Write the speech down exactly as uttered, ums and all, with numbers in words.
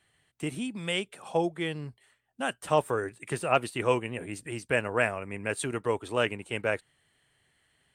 Did he make Hogan not tougher? Because obviously Hogan, you know, he's he's been around. I mean, Matsuda broke his leg and he came back